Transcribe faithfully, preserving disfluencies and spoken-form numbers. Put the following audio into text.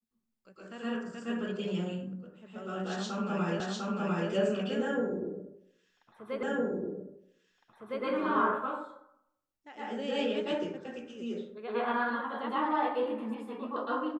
كنت بحب كنت بحب الدنيا أوي، كنت بحب بحب ألبس ألبس شنطة شنطة وعلى وعلى شنطة وعلى جزمة جزمة كده كده و... فازاي ده وكده و... فازاي ده ازاي انت ده ما معرفش. اعرفهاش؟ لا لا ازاي، هي ازاي، هي فاتك فاتك فاتك فاتك كتير. كتير. بجد بجد انا انا لحد دلوقتي عارفه ايه اللي كان نفسي اجيبه قوي.